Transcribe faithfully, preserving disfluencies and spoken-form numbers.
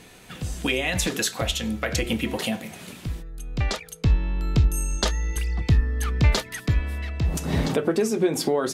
We answered this question by taking people camping. The participants wore